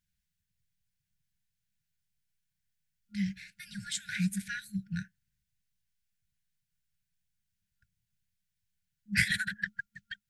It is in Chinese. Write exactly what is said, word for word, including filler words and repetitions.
那你会说孩子发火吗？